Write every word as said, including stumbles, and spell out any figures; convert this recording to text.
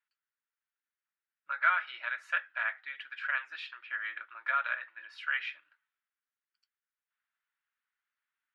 Magahi had a setback due to the transition period of Magadha administration.